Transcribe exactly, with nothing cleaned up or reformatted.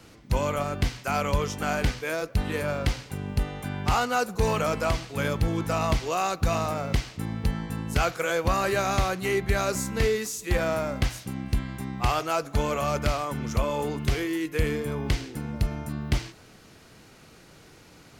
Город дорож на ветре, а над городом плывут облака, закрывая небесный свет, а над городом желтый дым.